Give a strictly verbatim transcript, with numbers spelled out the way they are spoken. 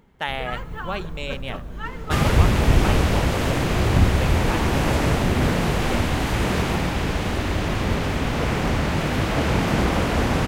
แต่ว่าอีเมย์เนี่ยมันบอกว่าไป